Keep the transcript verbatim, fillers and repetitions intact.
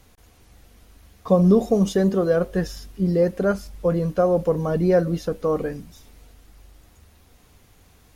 Condujo un Centro de Artes y Letras orientado por María Luisa Torrens.